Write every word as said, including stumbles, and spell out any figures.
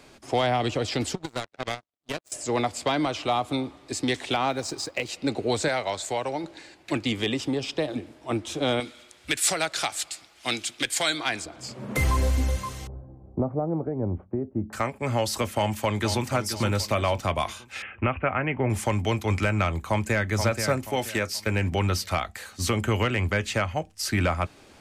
Vorher habe ich euch schon zugesagt, aber jetzt, so nach zweimal Schlafen, ist mir klar, das ist echt eine große Herausforderung. Und die will ich mir stellen. Und äh, mit voller Kraft und mit vollem Einsatz. Nach langem Ringen steht die Krankenhausreform von Gesundheitsminister Lauterbach. Nach der Einigung von Bund und Ländern kommt der Gesetzentwurf jetzt in den Bundestag. Sönke Röhling, welche Hauptziele hat